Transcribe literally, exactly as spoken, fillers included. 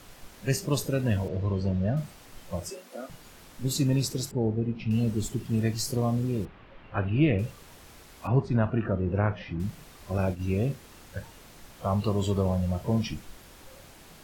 bezprostredného ohrozenia pacienta, musí ministerstvo overiť, či nie je dostupný registrovaný liek. Ak je, a hoci napríklad je drahší, ale ak je, tak tamto rozhodovanie má končiť.